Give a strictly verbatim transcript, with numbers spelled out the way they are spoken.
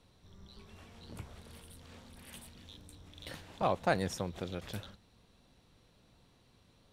O, tanie są te rzeczy.